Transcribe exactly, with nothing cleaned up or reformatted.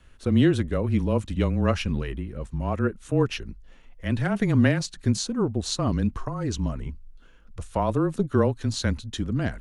Some years ago, he loved a young Russian lady of moderate fortune, and having amassed a considerable sum in prize money, the father of the girl consented to the match.